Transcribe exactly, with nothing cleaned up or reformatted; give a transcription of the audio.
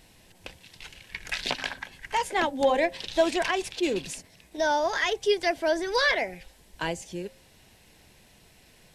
That's not water. Those are ice cubes. No, ice cubes are frozen water. Ice cube?